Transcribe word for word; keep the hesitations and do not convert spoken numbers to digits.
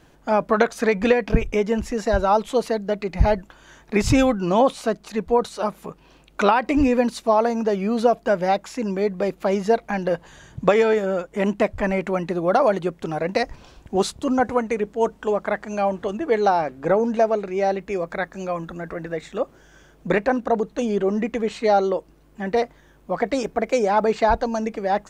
uh, Products Regulatory Agencies has also said that it had received no such reports of clotting events following the use of the vaccine made by Pfizer and BioNTech అనేటువంటిది కూడా వాళ్ళు చెప్తున్నారు. అంటే వస్తున్నటువంటి రిపోర్ట్లు ఒక రకంగా ఉంటుంది, వీళ్ళ గ్రౌండ్ లెవెల్ రియాలిటీ ఒక రకంగా ఉంటున్నటువంటి దశలో బ్రిటన్ ప్రభుత్వం ఈ రెండిటి విషయాల్లో అంటే ఒకటి ఇప్పటికే యాభై శాతం మందికి వ్యాక్సిన్